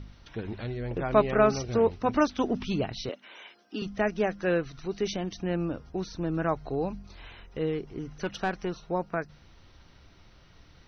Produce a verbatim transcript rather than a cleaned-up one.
ani rękami, po prostu, ani po prostu upija się. I tak jak w dwa tysiące ósmym roku co czwarty chłopak